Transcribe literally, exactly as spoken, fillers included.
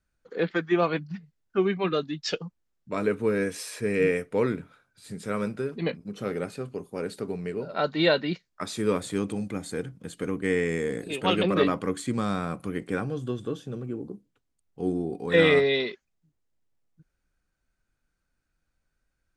Efectivamente, tú mismo lo has dicho. Vale, pues eh, Paul, sinceramente, Dime, muchas gracias por jugar esto conmigo. a ti, a ti. Ha sido, ha sido todo un placer. Espero que, espero que para la Igualmente. próxima, porque quedamos dos dos si no me equivoco. O, o era... Eh,